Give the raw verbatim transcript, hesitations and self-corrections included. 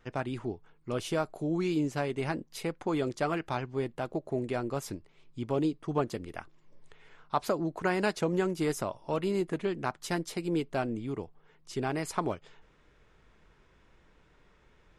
발 이후 러시아 고위 인사에 대한 체포영장을 발부했다고 공개한 것은 이번이 두 번째입니다. 앞서 우크라이나 점령지에서 어린이들을 납치한 책임이 있다는 이유로 지난해 삼월